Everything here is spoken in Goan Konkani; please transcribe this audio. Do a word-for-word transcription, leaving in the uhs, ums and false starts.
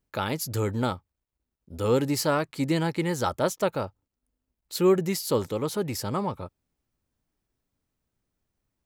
कांयच धड ना, दर दिसा कितें ना कितें जाताच ताका. चड दीस चलतलोसो दिसना म्हाका.